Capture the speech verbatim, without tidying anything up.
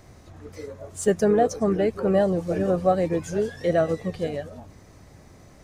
Cet homme-là tremblait qu'Omer ne voulût revoir Élodie et la reconquérir.